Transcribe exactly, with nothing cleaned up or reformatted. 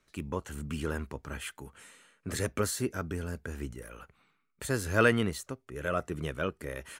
bot v bílém poprašku. Dřepl si, aby lépe viděl. Přes heleniny stopy, relativně velké